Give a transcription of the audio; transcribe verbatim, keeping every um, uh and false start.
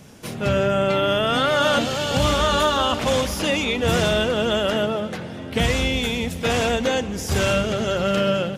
وحسينا كيف ننسى